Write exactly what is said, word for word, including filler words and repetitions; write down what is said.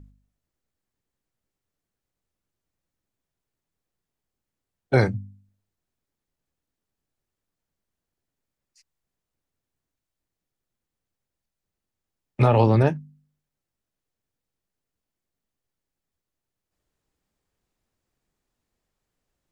うん。なるほどね。